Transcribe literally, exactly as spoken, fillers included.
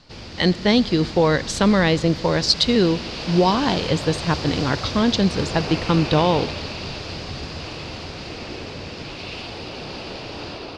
And thank you for summarizing for us, too, why is this happening? Our consciences have become dulled.